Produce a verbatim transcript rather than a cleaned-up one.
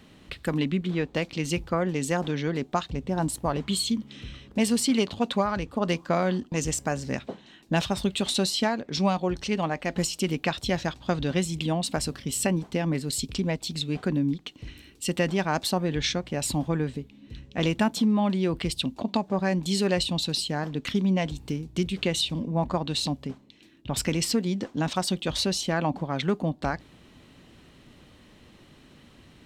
comme les bibliothèques, les écoles, les aires de jeux, les parcs, les terrains de sport, les piscines, mais aussi les trottoirs, les cours d'école, les espaces verts. L'infrastructure sociale joue un rôle clé dans la capacité des quartiers à faire preuve de résilience face aux crises sanitaires, mais aussi climatiques ou économiques, c'est-à-dire à absorber le choc et à s'en relever. Elle est intimement liée aux questions contemporaines d'isolation sociale, de criminalité, d'éducation ou encore de santé. Lorsqu'elle est solide, l'infrastructure sociale encourage le contact,